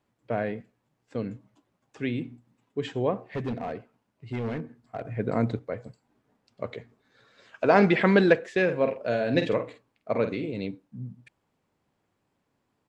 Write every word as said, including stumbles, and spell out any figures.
بايثون ثلاثة وش هو hidden eye هي وين هذا hidden eye دوت بايثون. اوكي الان بيحمل لك سيرفر نجرك الردي يعني